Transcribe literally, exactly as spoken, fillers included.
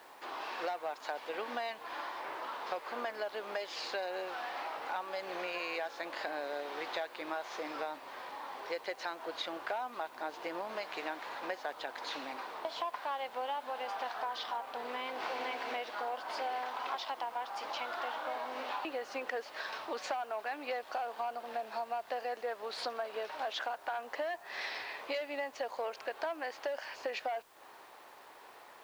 լավ արձադրում են, հոգում են լրիվ մեզ ամեն մի, ասենք, վիճակի մասին, եթե ցանկություն կա, մարդկանց դիմում ենք, իրանք մեզ աջակցում են։ Շատ կարևոր է, որ այստեղ կաշխատում են, ունենք մեր գործը, աշխատավարձի չենք դժգոհում։ Ես ինքս ուսանող եմ եւ կարողանում եմ համատեղել եւ ուսումը եւ աշխատանքը եւ իրենց է խորհուրդ կտամ այստեղ դժվար